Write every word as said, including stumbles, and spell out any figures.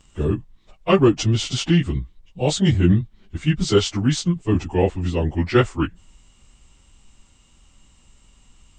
ago, I wrote to Mister Stephen, asking him if he possessed a recent photograph of his Uncle Geoffrey.